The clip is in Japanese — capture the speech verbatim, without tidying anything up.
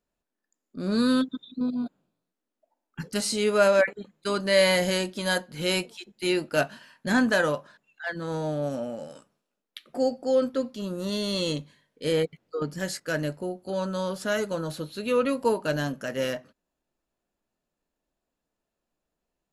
うーん。私は割とね、平気な、平気っていうか、なんだろう、あのー高校の時に、えーっと、確かね、高校の最後の卒業旅行かなんかで、